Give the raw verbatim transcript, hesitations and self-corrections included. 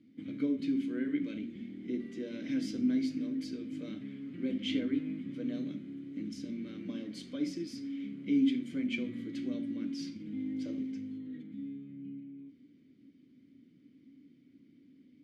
a go-to for everybody. It uh, has some nice notes of uh, red cherry, vanilla, and some uh, mild spices. Aged in French oak for twelve months. Salute.